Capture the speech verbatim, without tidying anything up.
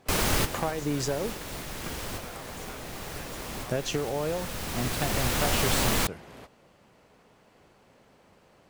Pry these out. That's your oil and, and pressure sensor.